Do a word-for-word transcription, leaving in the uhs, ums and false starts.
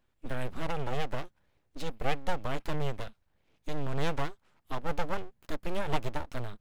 ᱰᱨᱟᱭᱵᱷᱟᱨᱮ ᱞᱟᱹᱭᱮᱫᱟ ᱡᱮ ᱵᱨᱮᱠ ᱫᱚ ᱵᱟᱭ ᱠᱟᱹᱢᱤᱭᱮᱫᱟ, ᱤᱧ ᱢᱚᱱᱮᱭᱮᱫᱟ ᱟᱵᱚ ᱫᱚᱵᱚᱱ ᱛᱟᱹᱯᱤᱧᱚᱜ ᱞᱟᱹᱜᱤᱫᱚᱜ ᱠᱟᱱᱟ।